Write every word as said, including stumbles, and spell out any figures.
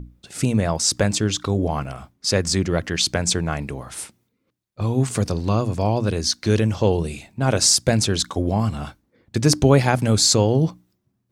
female Spencer's goanna, said Zoo Director Spencer Neindorf. Oh, for the love of all that is good and holy, not a Spencer's goanna. Did this boy have no soul?